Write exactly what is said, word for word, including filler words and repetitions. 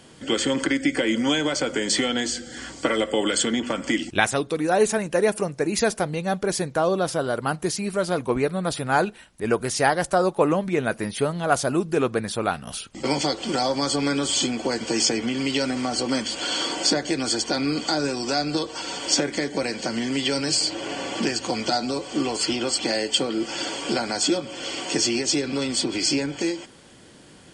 Situación crítica y nuevas atenciones para la población infantil. Las autoridades sanitarias fronterizas también han presentado las alarmantes cifras al gobierno nacional de lo que se ha gastado Colombia en la atención a la salud de los venezolanos. Hemos facturado más o menos cincuenta y seis mil millones más o menos, o sea que nos están adeudando cerca de cuarenta mil millones, descontando los giros que ha hecho la nación, que sigue siendo insuficiente.